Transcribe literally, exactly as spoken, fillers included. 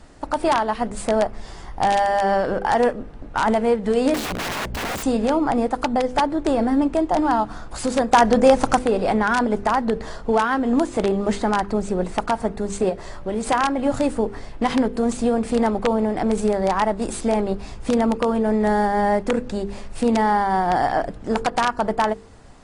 الثقافية على حد السواء. على ما يبدو يجب اليوم أن يتقبل التعددية مهما كانت أنواعه، خصوصا التعددية الثقافية، لأن عامل التعدد هو عامل مثري للمجتمع التونسي وللثقافة التونسية، وليس عامل يخيف. نحن التونسيون فينا مكون أمازيغي عربي إسلامي، فينا مكون تركي، فينا لقد تعاقبت على